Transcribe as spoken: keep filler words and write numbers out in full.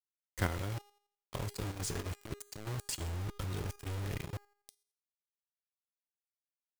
Cara also has a reflective theme under the theme name.